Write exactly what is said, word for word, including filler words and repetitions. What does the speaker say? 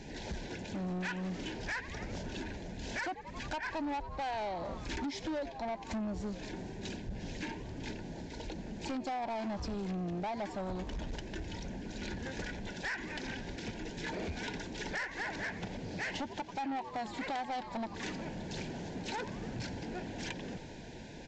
Капкан убакта күчтүү болуп калат кымызы. Сентябрь айына чейин байласа болот. Чоп капкан убакта сүтү азайып калат.